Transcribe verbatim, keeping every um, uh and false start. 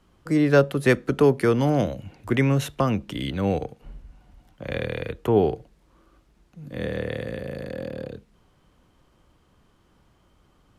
入りだとゼップ東京のグリムスパンキーの、えー、と、え